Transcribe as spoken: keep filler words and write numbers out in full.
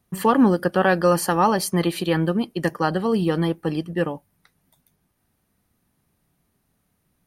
формулы, которая голосовалась на референдуме, и докладывал ее на Политбюро.